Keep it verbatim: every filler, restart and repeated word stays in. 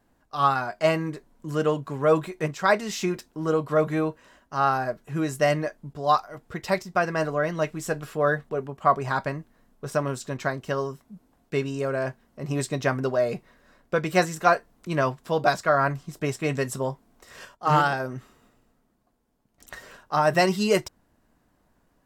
uh, and little Grogu, and tried to shoot little Grogu, uh, who is then blo- protected by the Mandalorian, like we said before, what will probably happen with someone who's going to try and kill Baby Yoda, and he was going to jump in the way. But because he's got, you know, full Beskar on, he's basically invincible. Mm-hmm. Um, uh, then he... At-